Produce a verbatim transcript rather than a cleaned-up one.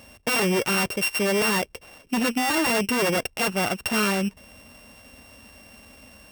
all you artists alike, you have no idea that ever of time.